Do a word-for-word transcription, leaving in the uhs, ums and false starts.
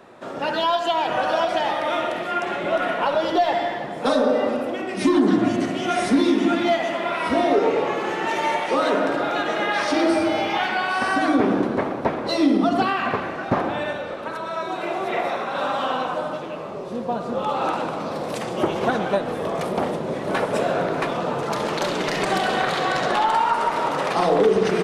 好，位置。